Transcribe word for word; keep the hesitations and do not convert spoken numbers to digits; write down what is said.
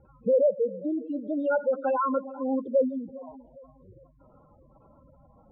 फिर एक दिन की दुनिया पे कयामत टूट गई।